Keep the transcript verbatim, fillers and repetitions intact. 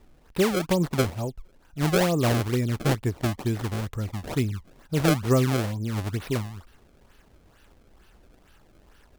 Still, Constable help, and there are lively and attractive features of our present scene as they drone along over the floes.